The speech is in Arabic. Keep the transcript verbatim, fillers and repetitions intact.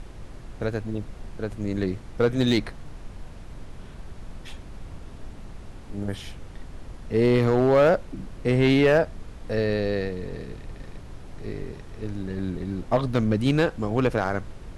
تلاتة اتنين تلاتة اتنين ليه؟ تلاتة اتنين ليك. ماشي. ايه هو ايه هي آه... إيه ال... ال... الاقدم مدينة مأهولة في العالم؟